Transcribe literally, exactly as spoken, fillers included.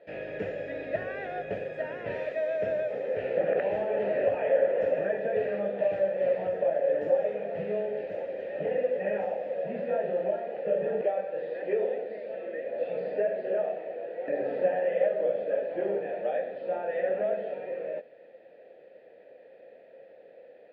Doing that, right? Side airbrush.